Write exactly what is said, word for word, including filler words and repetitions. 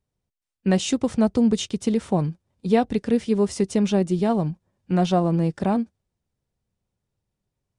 Нащупав на тумбочке телефон, я, прикрыв его все тем же одеялом, нажала на экран